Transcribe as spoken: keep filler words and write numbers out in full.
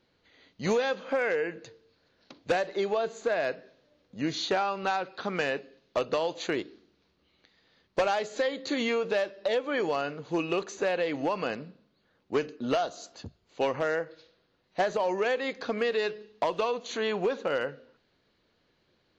You have heard that it was said, you shall not commit adultery. But I say to you that everyone who looks at a woman with lust for her has already committed adultery with her